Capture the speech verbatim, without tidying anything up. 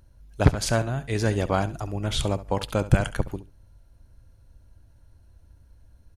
La façana és a llevant amb una sola porta d'arc apuntat.